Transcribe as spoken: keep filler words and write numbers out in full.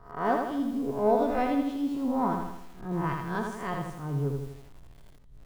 I'll feed you all the bread and cheese you want, and that must satisfy you.